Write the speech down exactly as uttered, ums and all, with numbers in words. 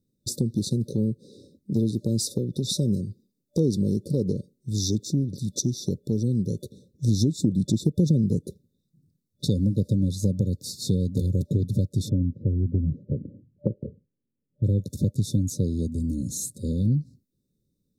z tą piosenką, drodzy Państwo, utożsamiam. To jest moje credo. W życiu liczy się porządek. W życiu liczy się porządek. Czy ja mogę, Tomasz, zabrać Cię do roku dwa tysiące jedenastego? Tak. Rok dwa tysiące jedenasty.